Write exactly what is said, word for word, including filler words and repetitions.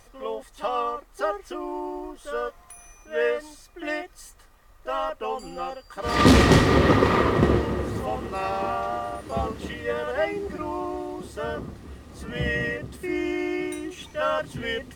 Luft har zerzuset, wenn's blitzt, der Donnerkranz. Vom Nebel schier ein Gruset, es wird finster, es wird